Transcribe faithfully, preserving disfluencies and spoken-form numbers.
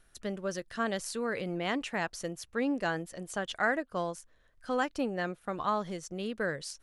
husband was a connoisseur in man-traps and spring guns and such articles, collecting them from all his neighbors.